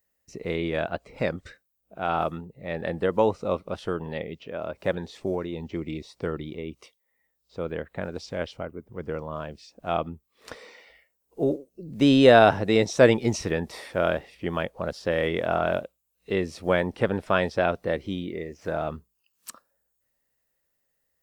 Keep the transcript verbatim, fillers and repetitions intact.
a uh, a temp, um, and and they're both of a certain age. Uh, Kevin's forty and Judy is thirty-eight, so they're kind of dissatisfied with with their lives. Um, the uh, the inciting incident, uh, if you might want to say, uh, is when Kevin finds out that he is um,